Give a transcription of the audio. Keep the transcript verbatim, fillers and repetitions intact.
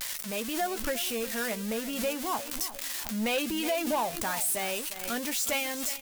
Maybe they'll appreciate her and maybe they won't. Maybe they won't, I say. Understand?